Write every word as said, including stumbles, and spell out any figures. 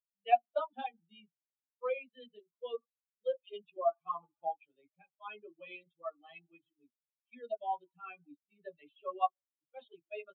that sometimes these phrases and quotes slip into our common culture. They can find a way into our language, and we hear them all the time. We see them. They show up, especially famous